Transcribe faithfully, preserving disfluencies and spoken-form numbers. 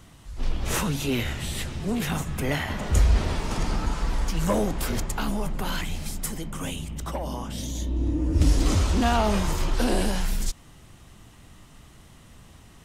For years, we have bled, devoted our bodies to the great cause. Now the earth